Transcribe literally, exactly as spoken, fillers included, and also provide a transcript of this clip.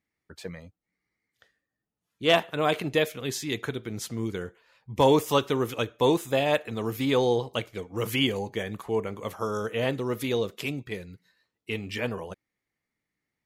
to me. Yeah, I know. I can definitely see it could have been smoother. Both like the like both that and the reveal, like the reveal again, quote unquote, of her, and the reveal of Kingpin in general. Like,